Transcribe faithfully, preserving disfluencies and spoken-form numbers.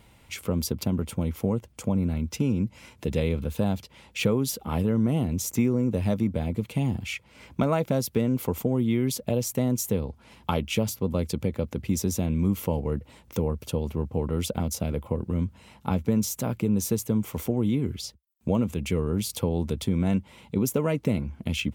from September twenty-fourth, twenty nineteen, the day of the theft, shows either man stealing the heavy bag of cash. My life has been for four years at a standstill. I just would like to pick up the pieces and move forward, Thorpe told reporters outside the courtroom. I've been stuck in the system for four years. One of the jurors told the two men it was the right thing as she